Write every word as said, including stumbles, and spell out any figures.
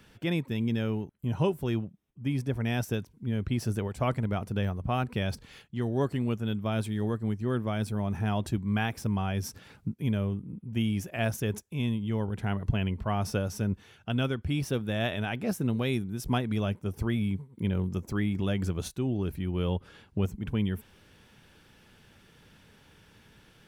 anything, you know, you know, hopefully these different assets, you know, pieces that we're talking about today on the podcast, you're working with an advisor, you're working with your advisor on how to maximize, you know, these assets in your retirement planning process. And another piece of that, and I guess in a way, this might be like the three, you know, the three legs of a stool, if you will, with between your